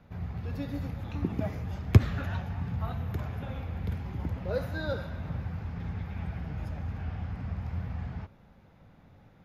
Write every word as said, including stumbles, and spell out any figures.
对对对对，나이스.